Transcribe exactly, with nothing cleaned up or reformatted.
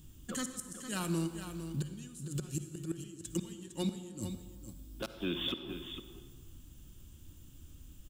Because the news is that he's been released. That is